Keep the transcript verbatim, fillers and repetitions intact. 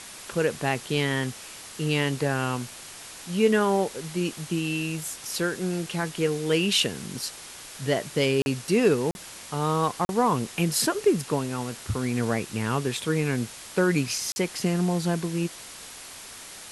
put it back in. And, um, you know, the these certain calculations that they do uh, are wrong. And something's going on with Purina right now. There's three hundred thirty-six animals, I believe,